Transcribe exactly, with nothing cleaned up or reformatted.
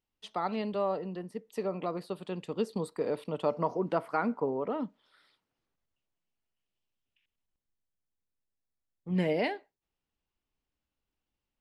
Spanien da in den Siebzigern, glaube ich, so für den Tourismus geöffnet hat, noch unter Franco, oder? Nee.